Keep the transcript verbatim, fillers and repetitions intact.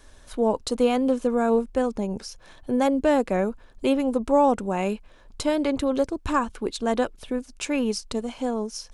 walked to the end of the row of buildings, and then Burgo, leaving the broad way, turned into a little path which led up through the trees to the hills.